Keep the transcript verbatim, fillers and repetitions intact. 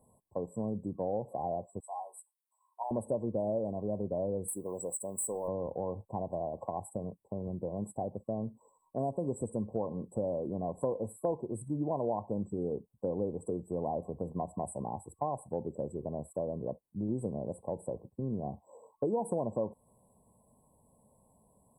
personally do both. I exercise almost every day, and every other day is either resistance or, or kind of a cross-training endurance type of thing. And I think it's just important to, you know, fo- if, focus, if you want to walk into the later stage of your life with as much muscle mass as possible, because you're going to start ending up losing it. It's called sarcopenia. But you also want to focus